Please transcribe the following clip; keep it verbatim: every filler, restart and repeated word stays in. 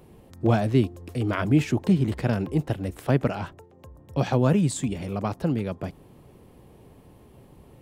waa adeeg ay macaamiishu ka heli karaan internet fiber ah oo xawaarihiisu yahay labaatan megabyte